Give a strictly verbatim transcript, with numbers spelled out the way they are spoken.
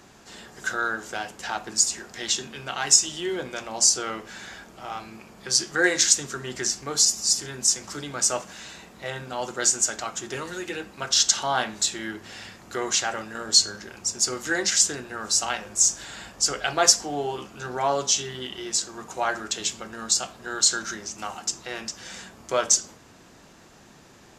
a curve that happens to your patient in the I C U, and then also um, it was very interesting for me because most students, including myself and all the residents I talk to, they don't really get much time to go shadow neurosurgeons. And so if you're interested in neuroscience, so at my school, neurology is a required rotation, but neurosurgery is not. And but